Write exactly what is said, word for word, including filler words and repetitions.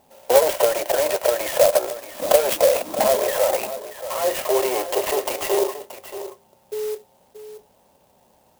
Lows thirty-three to thirty-seven. Thursday, partly sunny. Highs forty-eight to fifty-two.